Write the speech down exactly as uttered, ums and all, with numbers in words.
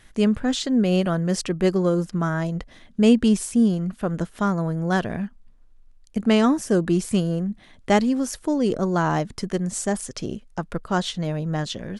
The impression made on Mister Bigelow's mind may be seen from the following letter. It may also be seen that he was fully alive to the necessity of precautionary measures.